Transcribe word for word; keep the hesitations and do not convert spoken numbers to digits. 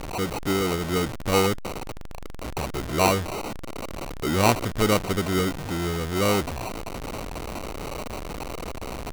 You have to put up with it.